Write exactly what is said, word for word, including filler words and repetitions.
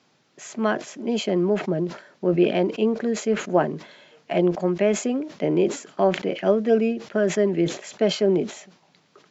Smart Nation movement will be an inclusive one, encompassing the needs of the elderly persons with special needs